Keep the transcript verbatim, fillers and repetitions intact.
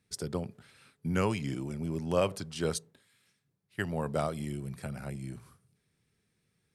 that don't know you, and we would love to just hear more about you and kind of how you